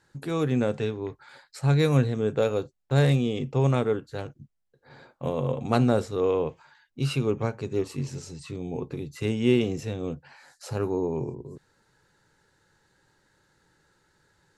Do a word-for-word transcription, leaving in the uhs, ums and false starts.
육 개월이나 되고 사경을 헤매다가 다행히 도나를 잘 어, 만나서 이식을 받게 될 수 있어서 지금 뭐 어떻게 제이의 인생을 살고